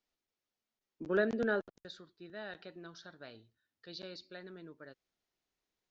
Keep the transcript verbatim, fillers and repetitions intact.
Volem donar el tret de sortida a aquest nou servei, que ja és plenament operatiu.